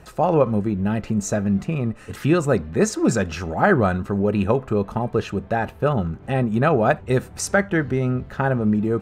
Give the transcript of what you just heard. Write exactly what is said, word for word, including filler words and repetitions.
Follow-up movie nineteen seventeen, it feels like this was a dry run for what he hoped to accomplish with that film. And you know what? If Spectre being kind of a mediocre